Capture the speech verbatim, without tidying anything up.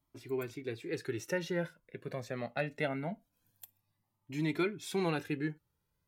psychopratique là-dessus. Est-ce que les stagiaires et potentiellement alternants d'une école sont dans la tribu ?